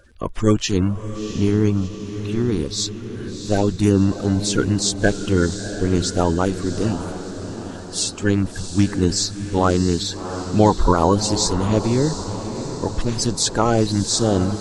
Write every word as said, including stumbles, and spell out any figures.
Approaching, nearing, curious, thou dim, uncertain spectre, bringest thou life or death? Strength, weakness, blindness, more paralysis and heavier? Or placid skies and sun,